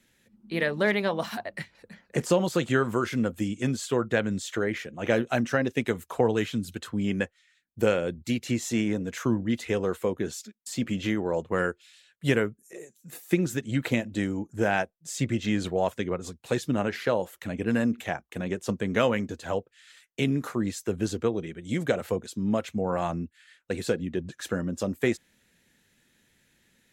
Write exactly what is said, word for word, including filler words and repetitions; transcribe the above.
you know, learning a lot. It's almost like your version of the in-store demonstration. Like I, I'm trying to think of correlations between the D T C and the true retailer-focused C P G world where, you know, things that you can't do that C P Gs will often think about is like placement on a shelf. Can I get an end cap? Can I get something going to help increase the visibility? But you've got to focus much more on, like you said, you did experiments on Facebook.